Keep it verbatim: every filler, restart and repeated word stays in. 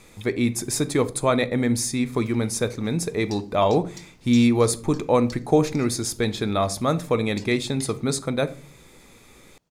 its City of Tshwane M M C for Human Settlements, Abel Tau. He was put on precautionary suspension last month following allegations of misconduct